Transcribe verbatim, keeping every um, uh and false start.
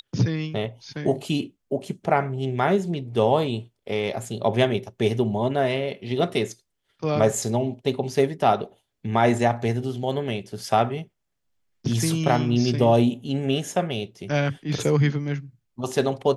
Sim, né? O sim. que, o que para mim mais me dói é, assim, obviamente, a perda humana é gigantesca, mas Claro. isso não tem como ser evitado. Mas é a perda dos monumentos, sabe? Isso para Sim, mim me sim. dói imensamente. É, isso é horrível mesmo. Você não